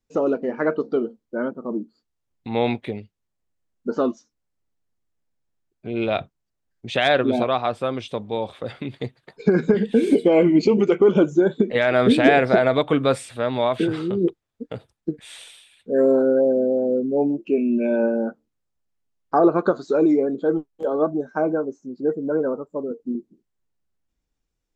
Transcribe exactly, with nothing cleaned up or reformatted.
بس اقول لك هي حاجه بتطبخ تعمل كطبيخ. ممكن. بصلصه. لا، مش عارف لا. بصراحة، اصلا مش طباخ فاهمني. يعني بشوف بتاكلها ازاي. يعني انا مش عارف، انا باكل بس فاهم، ما اعرفش. آه، ممكن. آه، حاول افكر في سؤالي يعني فاهم يقربني حاجه بس مش جاي في دماغي نباتات خضراء كتير.